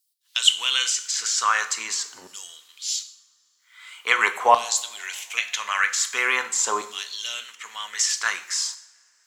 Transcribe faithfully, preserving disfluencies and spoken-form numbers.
as well as society's norms. It requires that we reflect on our experience so we might learn from our mistakes